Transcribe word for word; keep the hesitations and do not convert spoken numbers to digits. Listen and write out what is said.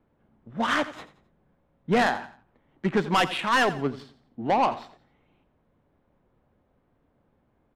What? Yeah, because my child was lost.